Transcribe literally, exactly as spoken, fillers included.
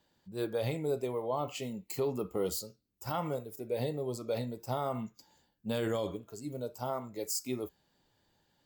the behemoth that they were watching killed a person, tamen, if the behemoth was a behemoth tam, nerogan, because even a tam gets skila.